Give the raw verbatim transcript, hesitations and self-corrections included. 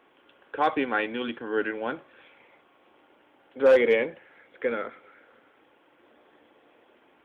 copy my newly converted one, drag it in. It's gonna